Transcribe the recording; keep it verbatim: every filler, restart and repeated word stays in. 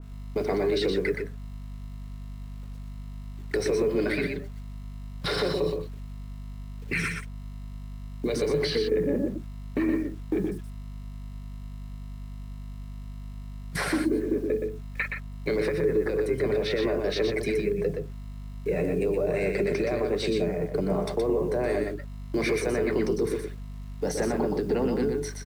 ما اتعمليش قبل كده. كسر لك مناخيري ما سبقش. انا فاكر الكاراتيه كان غشامه غشامه كتير جدا، يعني هو هي كانت لعبه غشيمه، كنا اطفال وبتاع، يعني اتناشر سنه دي كنت طفل، بس انا كنت براون بيلت